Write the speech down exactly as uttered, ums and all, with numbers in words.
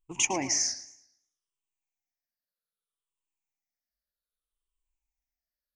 of choice.